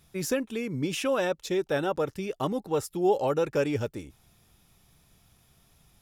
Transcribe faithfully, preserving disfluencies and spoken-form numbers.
recently Meesho app છે તેના પરથી અમુક વસ્તુઓ ઑર્ડર કરી હતી